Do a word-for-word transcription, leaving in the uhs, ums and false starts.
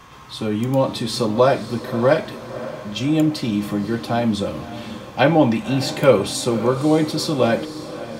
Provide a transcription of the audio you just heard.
So you want to select the correct G M T for your time zone. I'm on the East Coast, so we're going to select